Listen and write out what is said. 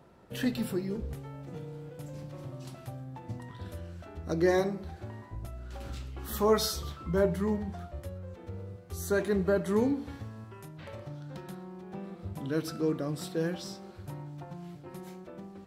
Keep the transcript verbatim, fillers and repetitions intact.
Tricky for you. Again, first bedroom, second bedroom. Let's go downstairs.